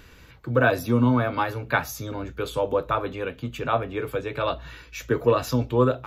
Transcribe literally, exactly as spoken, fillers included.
que o Brasil não é mais um cassino onde o pessoal botava dinheiro aqui, tirava dinheiro, fazia aquela especulação toda.